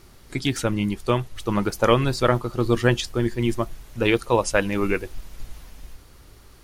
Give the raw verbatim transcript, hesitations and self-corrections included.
Никаких сомнений в том, что многосторонность в рамках разоруженческого механизма дает колоссальные выгоды.